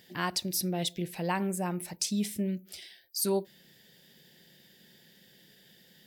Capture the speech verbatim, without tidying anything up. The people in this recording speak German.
Atem zum Beispiel verlangsamen, vertiefen. So